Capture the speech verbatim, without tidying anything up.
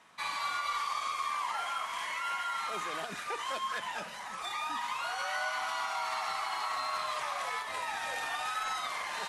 Listen, I'm